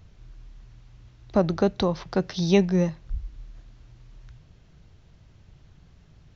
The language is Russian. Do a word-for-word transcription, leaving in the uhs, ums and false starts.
подготовка к егэ